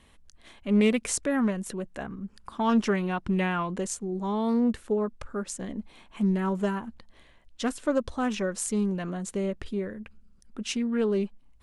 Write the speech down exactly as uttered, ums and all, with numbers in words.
and made experiments with them, conjuring up now this longed-for person, and now that, just for the pleasure of seeing them as they appeared. But she really